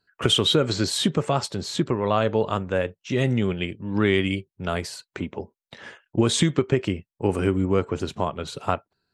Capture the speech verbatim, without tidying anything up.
Crystal Service is super fast and super reliable, and they're genuinely really nice people. We're super picky over who we work with as partners. I